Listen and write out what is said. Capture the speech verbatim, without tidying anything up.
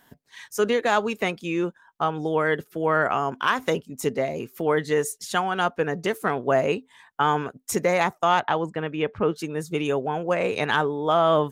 So, dear God, we thank you, um, Lord, for, um, I thank you today for just showing up in a different way. Um, today, I thought I was going to be approaching this video one way, and I love